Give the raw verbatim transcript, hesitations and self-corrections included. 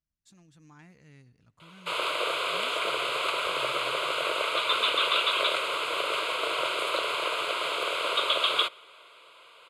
sådan nogen som mig, øh, eller kunderne.